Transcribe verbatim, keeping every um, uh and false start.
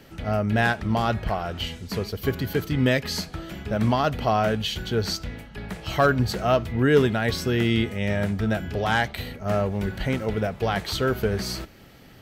uh, matte Mod Podge. And so it's a fifty fifty mix. That Mod Podge just hardens up really nicely, and then that black, uh, when we paint over that black surface,